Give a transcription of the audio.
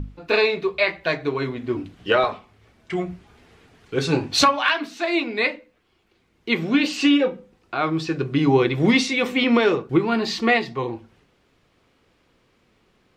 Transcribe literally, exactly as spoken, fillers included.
train to act like the way we do. Yeah. True. Listen. So I'm saying, ne, if we see a, I almost said the B word. If we see a female, we wanna smash, bro.